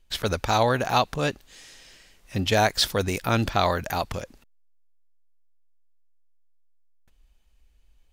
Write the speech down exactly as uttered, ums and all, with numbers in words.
for the powered output and jacks for the unpowered output.